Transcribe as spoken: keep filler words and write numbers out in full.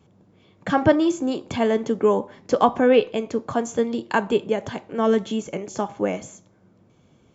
companies need talent to grow to operate and to constantly update their technologies and softwares